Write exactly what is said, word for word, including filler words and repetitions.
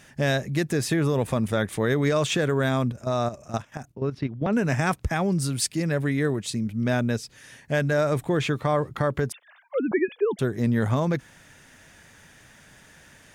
Uh, get this. Here's a little fun fact for you. We all shed around, uh, a ha- let's see, one and a half pounds of skin every year, which seems madness. And, uh, of course, your car- carpets are the biggest filter in your home.